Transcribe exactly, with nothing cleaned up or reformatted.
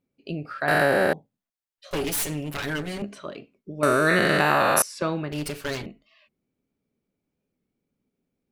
incredible place and environment to, like, learn about so many different